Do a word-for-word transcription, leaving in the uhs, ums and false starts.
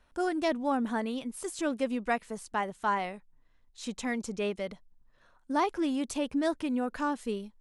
Go and get warm, honey, and sister'll give you breakfast by the fire. She turned to David. Likely you take milk in your coffee.